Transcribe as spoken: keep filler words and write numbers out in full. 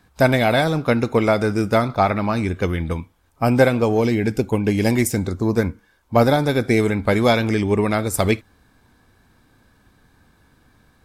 தன்னை அடையாளம் கண்டு கொள்ளாததுதான் காரணமாய் இருக்க வேண்டும். அந்தரங்க ஓலை எடுத்துக்கொண்டு இலங்கை சென்ற தூதன் மதுராந்தக தேவரின் பரிவாரங்களில் ஒருவனாக சபை